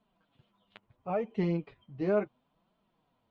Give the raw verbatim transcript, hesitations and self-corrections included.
I think they are